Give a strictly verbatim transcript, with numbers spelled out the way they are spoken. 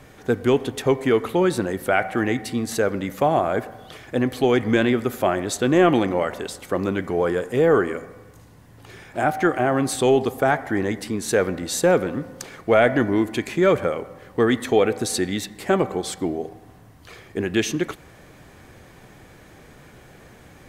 that built the Tokyo Cloisonne factory in eighteen seventy-five and employed many of the finest enameling artists from the Nagoya area. After Aaron sold the factory in eighteen seventy-seven, Wagner moved to Kyoto, where he taught at the city's chemical school. In addition to